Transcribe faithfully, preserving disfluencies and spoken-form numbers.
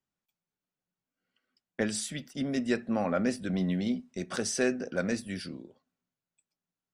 Elle suit immédiatement la messe de minuit et précède la messe du jour.